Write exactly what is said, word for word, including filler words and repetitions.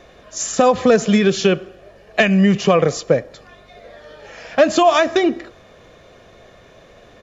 selfless leadership, and mutual respect. And so I think